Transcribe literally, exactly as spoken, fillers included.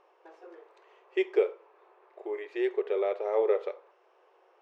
hikka kurite ko talata hawrata